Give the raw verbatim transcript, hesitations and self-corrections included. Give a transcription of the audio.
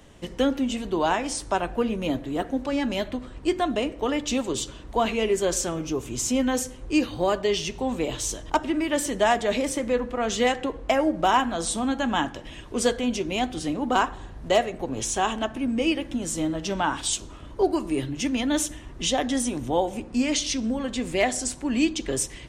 tanto individuais para acolhimento e acompanhamento e também coletivos, com a realização de oficinas e rodas de conversa. A primeira cidade a receber o projeto é Ubá, na Zona da Mata. Os atendimentos em Ubá devem começar na primeira quinzena de março. O governo de Minas já desenvolve e estimula diversas políticas